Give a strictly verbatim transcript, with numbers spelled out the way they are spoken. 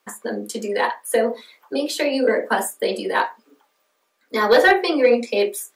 ask them to do that. So make sure you request they do that. Now with our fingering tapes,